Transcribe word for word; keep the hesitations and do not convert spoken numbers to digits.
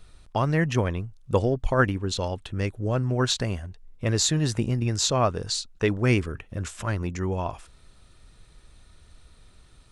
On their joining, the whole party resolved to make one more stand, and as soon as the Indians saw this, they wavered and finally drew off.